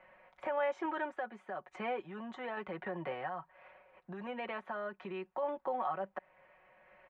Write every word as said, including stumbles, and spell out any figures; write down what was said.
생활 심부름 서비스 업체 윤주열 대표인데요. 눈이 내려서 길이 꽁꽁 얼었다.